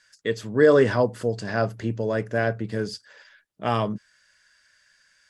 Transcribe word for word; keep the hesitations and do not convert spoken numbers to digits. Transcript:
it's really helpful to have people like that because um,